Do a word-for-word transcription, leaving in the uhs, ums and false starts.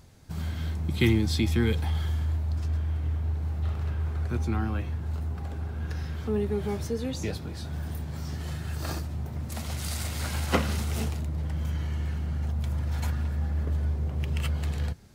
You can't even see through it. That's gnarly. Want me to go grab scissors? Yes, please.